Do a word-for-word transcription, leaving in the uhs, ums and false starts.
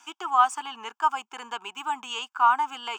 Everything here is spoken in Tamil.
வீட்டு வாசலில் நிற்க வைத்திருந்த மிதிவண்டியை காணவில்லை.